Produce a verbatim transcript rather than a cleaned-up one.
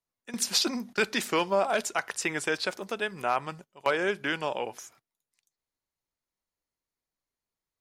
Inzwischen tritt die Firma als Aktiengesellschaft unter dem Namen Royal Döner auf.